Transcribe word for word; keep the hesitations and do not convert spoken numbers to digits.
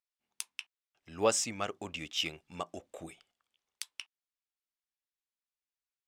Lwasi mar odiochieng' ma okwe.